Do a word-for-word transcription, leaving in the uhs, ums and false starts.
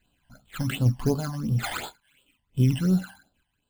functional programming is either